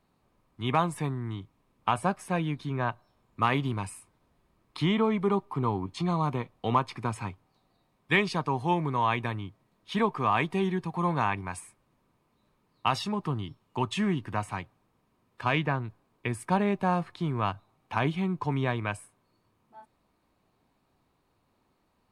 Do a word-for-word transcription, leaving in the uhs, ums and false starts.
にばん線に浅草行きが参ります。黄色いブロックの内側でお待ちください。電車とホームの間に広く空いているところがあります。足元にご注意ください。階段、エスカレーター付近は大変混み合います。